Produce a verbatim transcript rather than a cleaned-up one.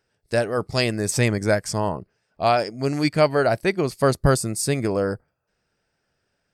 that are playing the same exact song. Uh, when we covered, I think it was First Person Singular,